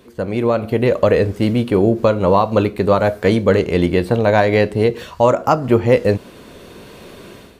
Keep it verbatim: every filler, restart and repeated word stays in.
समीर वानखेड़े और एनसीबी के ऊपर नवाब मलिक के द्वारा कई बड़े एलिगेशन लगाए गए थे और अब जो है